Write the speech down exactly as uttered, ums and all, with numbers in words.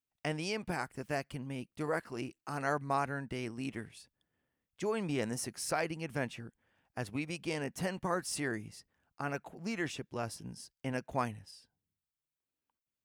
and the impact that that can make directly on our modern-day leaders. Join me in this exciting adventure as we begin a ten-part series on leadership lessons in Aquinas.